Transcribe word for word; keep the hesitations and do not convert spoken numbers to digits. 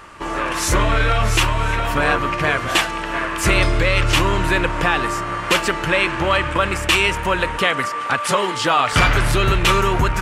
Forever Paris. Ten bedrooms in the palace. But your playboy bunny's ears full of carrots. I told y'all, slap a Zulu noodle with the